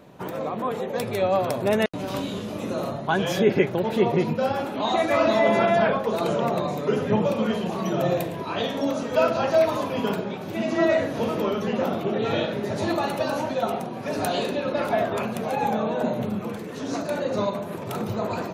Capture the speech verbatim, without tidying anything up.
한 번씩 뺄게요. 네네. 반칙, 도핑. 알고 진짜 다시 알고 싶으면 이제 보는 거예요, 진짜. 자체를 많이 빼놨습니다. 그래서 예를 들어 딱 안 찍게 되면 순식간에 저 암기가 많이